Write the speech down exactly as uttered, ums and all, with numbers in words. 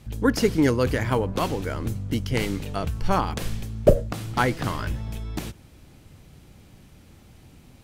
We're taking a look at how a bubblegum became a pop icon.